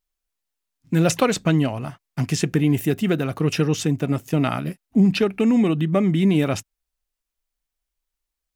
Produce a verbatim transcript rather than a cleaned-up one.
Nella storia spagnola, anche se per iniziative della Croce Rossa Internazionale, un certo numero di bambini era